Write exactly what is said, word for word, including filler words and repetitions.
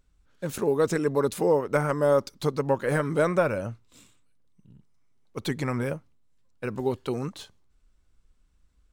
En fråga till er båda två. Det här med att ta tillbaka hemvändare. Vad tycker ni om det? Är det på gott och ont?